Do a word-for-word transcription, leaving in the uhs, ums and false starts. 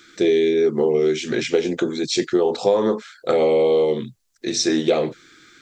T'es, bon, euh, j'im- j'imagine que vous étiez que entre hommes. Euh, et c'est, il y a un